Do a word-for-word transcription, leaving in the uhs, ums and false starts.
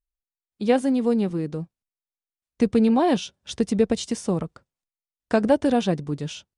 Я за него не выйду. Ты понимаешь, что тебе почти сорок? Когда ты рожать будешь?